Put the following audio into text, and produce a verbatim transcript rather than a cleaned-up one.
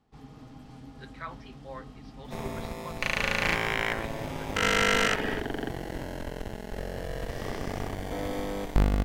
The county board is also responsible for preparing the